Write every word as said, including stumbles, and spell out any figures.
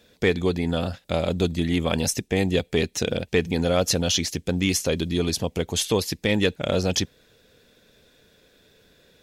pet godina dodjeljivanja stipendija, pet, pet generacija naših stipendista i dodijelili smo preko sto stipendija. Znači